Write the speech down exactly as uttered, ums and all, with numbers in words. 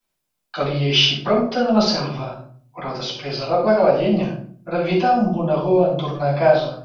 Calia eixir prompte de la selva, però després arreplegar la llenya, per evitar un bonegó en tornar a casa.